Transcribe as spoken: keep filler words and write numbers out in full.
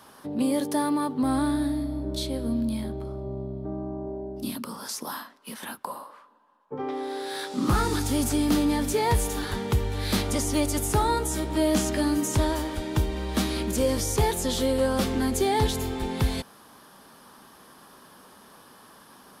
Мир там обманчивым не был, не было зла и врагов. Мама, отведи меня в детство, где светит солнце без конца, где в сердце живет надежда.